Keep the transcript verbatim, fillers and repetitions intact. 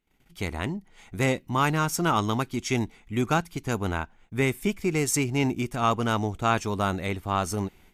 Kelen ve manasını anlamak için lügat kitabına ve fikr ile zihnin itabına muhtaç olan elfazın